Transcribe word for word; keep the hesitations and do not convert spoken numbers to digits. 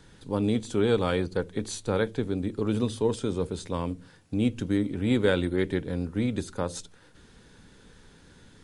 One needs to realize that its directive in the original sources of Islam need to be re-evaluated and rediscussed